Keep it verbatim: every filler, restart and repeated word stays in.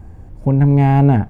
คนทำงานอ่ะ